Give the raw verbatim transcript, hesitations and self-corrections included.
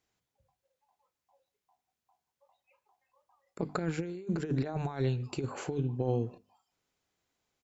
покажи игры для маленьких футбол